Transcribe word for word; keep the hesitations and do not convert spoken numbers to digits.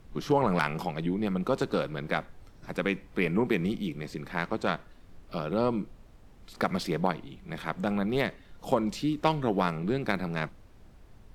ช่วงหลังๆของอายุเนี่ยมันก็จะเกิดเหมือนกับอาจจะไปเปลี่ยนนู่นเปลี่ยนนี้อีกในสินค้าก็จะเอ่อเริ่มกลับมาเสียบ่อยอีกนะครับดังนั้นเนี่ยคนที่ต้องระวังเรื่องการทำงาน